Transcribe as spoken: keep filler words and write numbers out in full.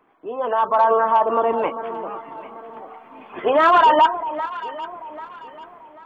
Ninya na barang hadmaren me. Ina waralla.